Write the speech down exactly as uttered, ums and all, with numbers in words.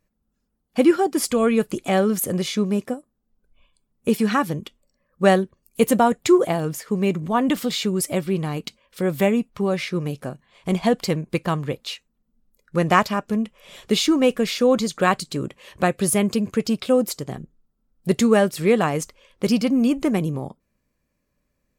Have you heard the story of the elves and the shoemaker? If you haven't, well, it's about two elves who made wonderful shoes every night for a very poor shoemaker and helped him become rich. When that happened, the shoemaker showed his gratitude by presenting pretty clothes to them. The two elves realized that he didn't need them anymore.